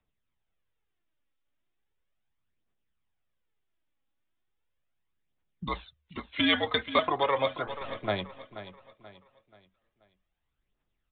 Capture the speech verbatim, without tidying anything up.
بس في ممكن تسافروا بره مصر باثنين.